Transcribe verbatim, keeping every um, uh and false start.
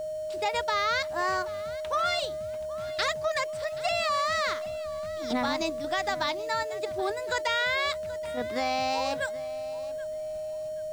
기다려봐. 어. 호이! 아코 나 천재야. 이번엔 누가 더 많이 나왔는지 보는 거다. 그래.